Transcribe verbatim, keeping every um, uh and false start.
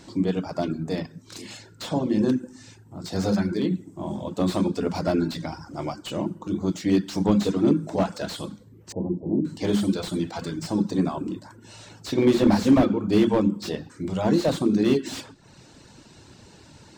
분배를 받았는데 처음에는 제사장들이 어떤 성읍들을 받았는지가 나왔죠. 그리고 그 뒤에 두 번째로는 고앗 자손, 세 번째는 게르손 자손이 받은 성읍들이 나옵니다. 지금 이제 마지막으로 네 번째 무라리 자손들이